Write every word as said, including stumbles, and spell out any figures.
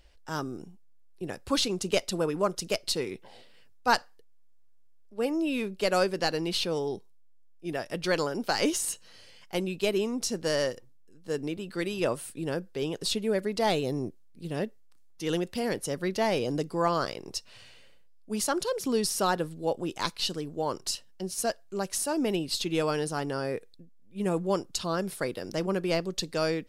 um, you know, pushing to get to where we want to get to. But when you get over that initial, you know, adrenaline phase and you get into the the nitty gritty of, you know, being at the studio every day and, you know, dealing with parents every day and the grind, we sometimes lose sight of what we actually want. And so, like so many studio owners I know, you know, want time freedom. They want to be able to go